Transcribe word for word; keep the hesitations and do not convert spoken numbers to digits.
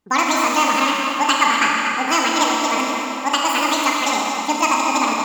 ବଡ଼ ଭାଇ ସଞ୍ଜୟ ମହାରଣା ଓ ତାଙ୍କ ବାପା ଉଭୟ ମାଟିରେ ମୂର୍ତ୍ତି ଗଢ଼ନ୍ତି ଓ ତାଙ୍କ ସାନ ଭାଇ ଚକ୍ ଖଡ଼ିରେ କ୍ଷୁଦ୍ର ପ୍ରତିକୃତି ଗଢ଼ନ୍ତି।